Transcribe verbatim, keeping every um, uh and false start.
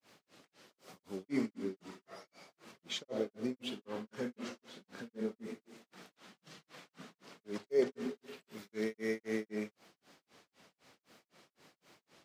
הורים, אישה וילדים שברמכם, שלכם ילדים.